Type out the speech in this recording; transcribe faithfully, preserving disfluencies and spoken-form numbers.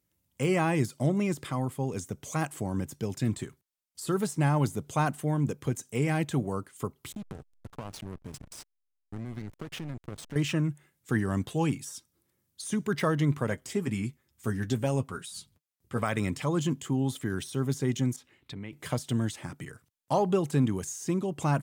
A I is only as powerful as the platform it's built into. ServiceNow is the platform that puts A I to work for people across your business, removing friction and frustration for your employees, supercharging productivity for your developers, providing intelligent tools for your service agents to make customers happier. All built into a single platform